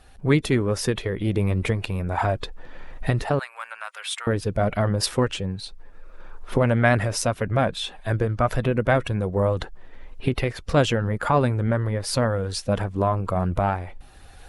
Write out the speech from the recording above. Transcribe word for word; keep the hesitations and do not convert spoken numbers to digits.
We two will sit here eating and drinking in the hut, and telling one another stories about our misfortunes. For when a man has suffered much, and been buffeted about in the world, he takes pleasure in recalling the memory of sorrows that have long gone by.